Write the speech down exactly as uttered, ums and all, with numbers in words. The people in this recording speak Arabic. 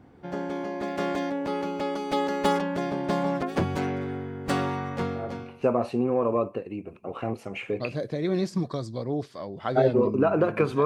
سبع سنين ورا بعض تقريبا او خمسه، مش فاكر. تقريبا اسمه كاسباروف او حاجه. ايوه، لا ده كاسباروف